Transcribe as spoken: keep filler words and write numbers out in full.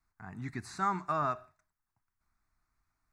Uh, you could sum up